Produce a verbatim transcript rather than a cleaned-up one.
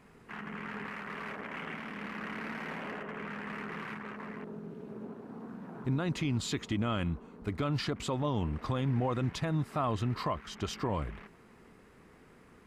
In nineteen sixty-nine, the gunships alone claimed more than ten thousand trucks destroyed.